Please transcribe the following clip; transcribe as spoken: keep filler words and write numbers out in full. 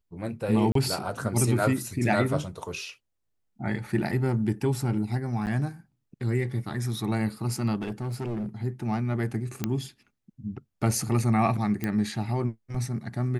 وما انت ما هو ايه، بص لا هات برضه خمسين الف في في ستين الف لعيبه. عشان تخش. ايوه في لعيبه بتوصل لحاجه معينه وهي كانت عايزه توصلها، يعني خلاص انا بقيت اوصل لحته معينه، انا بقيت اجيب فلوس، ب- بس خلاص انا هوقف عند كده، مش هحاول مثلا اكمل